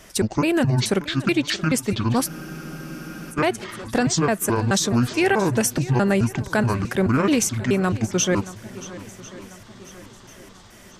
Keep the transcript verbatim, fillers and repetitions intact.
Украина сорок четыре четыреста девяносто пять. Трансляция нашего эфира доступна на YouTube-канале Крым. Или нам уже